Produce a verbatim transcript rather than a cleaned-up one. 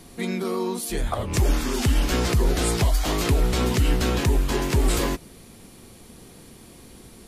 Ghost, yeah. I don't believe in ghosts. I don't believe in ghosts.